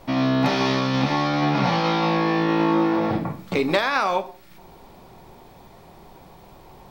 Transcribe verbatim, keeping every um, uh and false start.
Okay, now